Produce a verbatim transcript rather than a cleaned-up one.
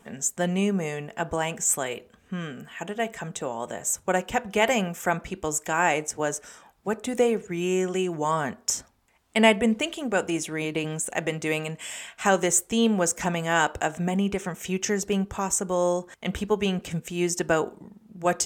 The new moon, a blank slate. Hmm, how did I come to all this? What I kept getting from people's guides was, what do they really want? And I'd been thinking about these readings I've been doing and how this theme was coming up of many different futures being possible and people being confused about what